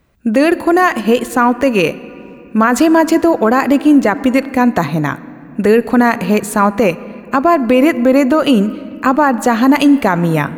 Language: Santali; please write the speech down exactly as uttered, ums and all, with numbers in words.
ᱫᱟᱹᱲ ᱠᱷᱚᱱᱟᱜ ᱦᱮᱡ ᱥᱟᱶᱛᱮᱜᱮ ᱢᱟᱡᱷᱮ ᱢᱟᱡᱷᱮ ᱫᱚ ᱚᱲᱟᱜ ᱨᱮᱜᱤᱧ ᱡᱟᱹᱯᱤᱫᱮᱫ ᱠᱟᱱ ᱛᱟᱦᱮᱱᱟ᱾ ᱫᱟᱹᱲ ᱠᱷᱚᱱᱟᱜ ᱦᱮᱡ ᱥᱟᱶᱛᱮ ᱟᱵᱟᱨ ᱵᱮᱨᱮᱫ ᱵᱮᱨᱮᱫᱚᱜ ᱤᱧ ᱟᱵᱟᱨ ᱡᱟᱦᱟᱱᱟᱜ ᱤᱧ ᱠᱟᱹᱢᱤᱭᱟ᱾